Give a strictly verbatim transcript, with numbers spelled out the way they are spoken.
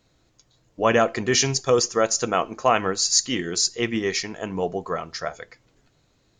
Whiteout conditions pose threats to mountain climbers, skiers, aviation, and mobile ground traffic.